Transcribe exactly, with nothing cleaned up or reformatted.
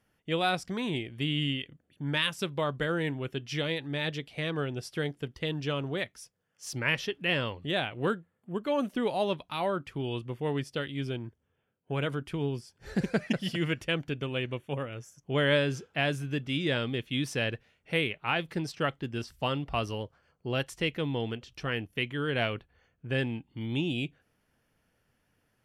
You'll ask me, the massive barbarian with a giant magic hammer and the strength of ten John Wicks. Smash it down. Yeah, we're we're going through all of our tools before we start using whatever tools you've attempted to lay before us. Whereas as the D M, if you said, hey, I've constructed this fun puzzle, let's take a moment to try and figure it out, then me,